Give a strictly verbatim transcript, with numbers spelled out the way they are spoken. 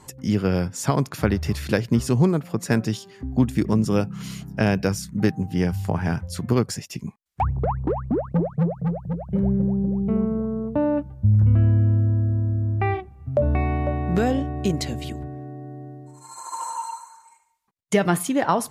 ihre Soundqualität vielleicht nicht so hundertprozentig gut wie unsere. Äh, das bitten wir vorher zu berücksichtigen. Böll Interview. Der massive Ausbau